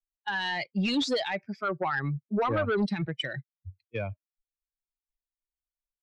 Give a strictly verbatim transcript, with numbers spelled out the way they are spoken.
Uh, usually I prefer warm, warmer yeah. room temperature. Yeah.